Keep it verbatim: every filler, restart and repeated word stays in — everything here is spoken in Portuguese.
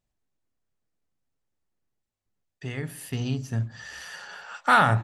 Perfeita. Ah,